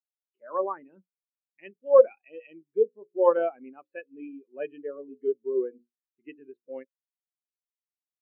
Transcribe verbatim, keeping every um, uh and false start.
Carolina, and Florida. And, and good for Florida. I mean, upsetting the legendarily good Bruins to get to this point.